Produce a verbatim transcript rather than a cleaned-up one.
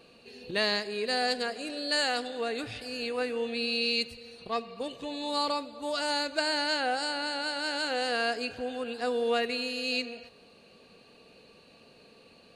لا إله إلا هو يحيي ويميت ربكم ورب آبائكم الأولين